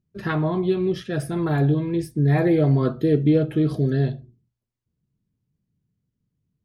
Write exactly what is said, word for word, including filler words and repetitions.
تمام یه موش که اصلا معلوم نیست نره یا ماده بیاد توی خونه.